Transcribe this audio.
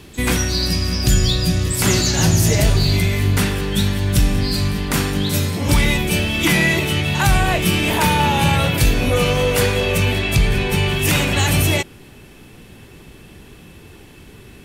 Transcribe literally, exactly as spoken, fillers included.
Didn't I tell you? With you I have hope. Didn't I tell you?